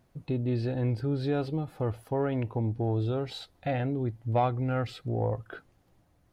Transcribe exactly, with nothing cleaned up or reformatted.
did his enthusiasm for foreign composers end with Wagner's work?